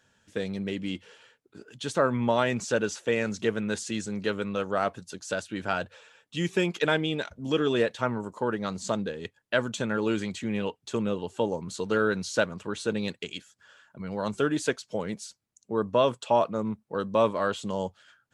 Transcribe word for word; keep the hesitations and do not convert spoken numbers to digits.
thing, and maybe just our mindset as fans, given this season, given the rapid success we've had. Do you think, and I mean, literally at time of recording on Sunday, Everton are losing two nil to Fulham. So they're in seventh. We're sitting in eighth. I mean, we're on thirty-six points. We're above Tottenham. We're above Arsenal.